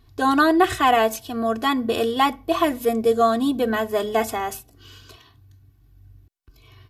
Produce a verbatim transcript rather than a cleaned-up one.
دانا نخرد که مردن به علت به از زندگانی به مذلت است.